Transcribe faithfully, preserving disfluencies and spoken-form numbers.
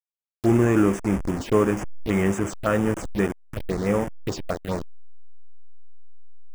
uno de los impulsores en esos años del Ateneo Español.